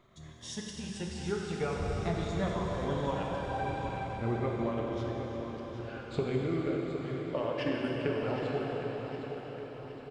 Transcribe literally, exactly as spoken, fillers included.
sixty-six years ago, and he's never been left. There was no blood at the scene. So they knew that uh, she had been killed elsewhere.